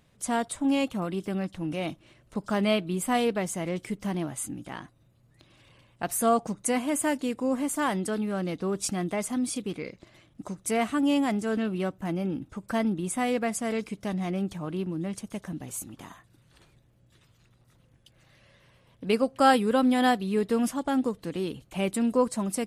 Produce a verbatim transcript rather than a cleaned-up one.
차 총의 결의 등을 통해 북한의 미사일 발사를 규탄해왔습니다. 앞서 국제해사기구 해사안전위원회도 지난달 삼십일일 국제항행안전을 위협하는 북한 미사일 발사를 규탄하는 결의문을 채택한 바 있습니다. 미국과 유럽연합 이유 등 서방국들이 대중국 정책